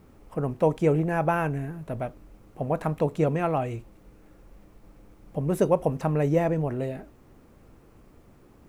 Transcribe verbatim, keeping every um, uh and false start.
ขนมโตเกียวที่หน้าบ้านนะแต่แบบผมก็ทำโตเกียวไม่อร่อยอีกผมรู้สึกว่าผมทำอะไรแย่ไปหมดเลยอะ